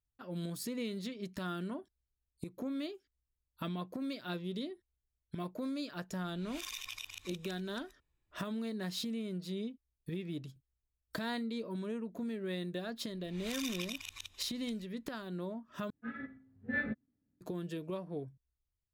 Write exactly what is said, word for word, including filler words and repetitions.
omu siringi itaano, ikumi, amakumi abiri, makumi ataano, igana hamwe na shiringi bibiri. Kandi omuri rukumi rwenda kyenda n'emwe shiringi bitaano hamwe bikongyerwaho.